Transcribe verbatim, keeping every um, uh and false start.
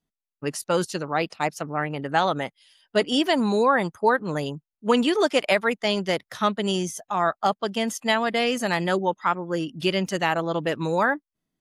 exposed to the right types of learning and development. But even more importantly, when you look at everything that companies are up against nowadays, and I know we'll probably get into that a little bit more,